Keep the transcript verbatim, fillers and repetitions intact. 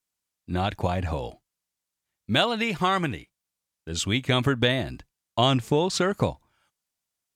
Not quite whole. Melody Harmony, the Sweet Comfort Band, on Full Circle.